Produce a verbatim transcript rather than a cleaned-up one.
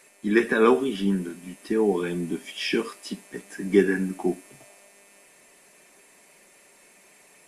Il est à l'origine du théorème de Fischer-Tippett-Gnedenko.